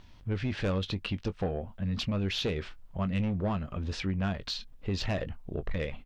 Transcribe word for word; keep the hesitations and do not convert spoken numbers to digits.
But if he fails to keep the foal and its mother safe on any one of the three nights, his head will pay.